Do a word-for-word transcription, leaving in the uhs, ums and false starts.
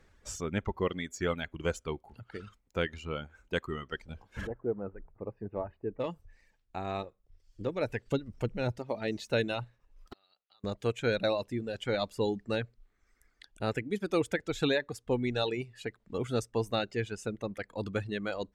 nepokorný cieľ nejakú dvestovku. Okay. Takže ďakujeme pekne. Ďakujeme, tak prosím zvážte to. A dobre, tak poď, poďme na toho Einsteina, na to, čo je relatívne a čo je absolútne. A tak my sme to už takto všelijako spomínali, však už nás poznáte, že sem tam tak odbehneme od